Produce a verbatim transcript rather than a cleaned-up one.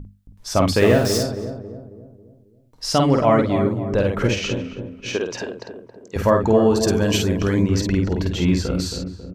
Some say yes. Some would argue that a Christian should attend. If our goal is to eventually bring these people to Jesus,